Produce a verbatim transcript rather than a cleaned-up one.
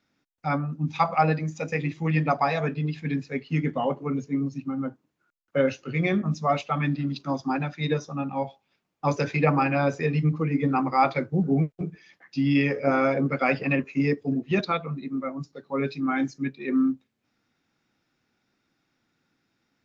ähm, und habe allerdings tatsächlich Folien dabei, aber die nicht für den Zweck hier gebaut wurden. Deswegen muss ich manchmal äh, springen. Und zwar stammen die nicht nur aus meiner Feder, sondern auch aus der Feder meiner sehr lieben Kollegin Namrata Gubung, die äh, im Bereich N L P promoviert hat und eben bei uns bei Quality Minds mit eben